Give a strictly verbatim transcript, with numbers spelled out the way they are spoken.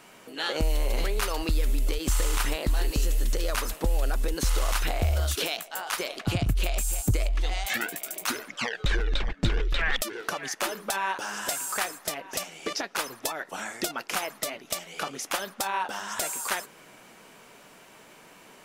Man. Rain on me every day, same pants. Money. Since the day I was born, I've been a star patch. Cat, daddy, cat, cat, daddy. Call me SpongeBob, stack of Krabby Patties. Bitch, I go to work, do my cat daddy. Call me SpongeBob, stack of Krabby.